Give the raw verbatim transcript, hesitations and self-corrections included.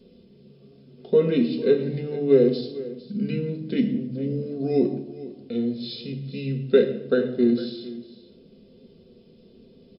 College Avenue West, Lim Teck Boo Road, and City Backpackers.